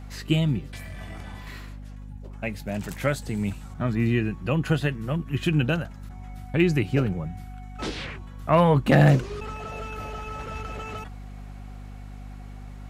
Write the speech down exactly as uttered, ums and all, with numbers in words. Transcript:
scam you. Thanks, man, for trusting me. That was easier than... Don't trust it. Don't, you shouldn't have done that. I used the healing one. Oh, God.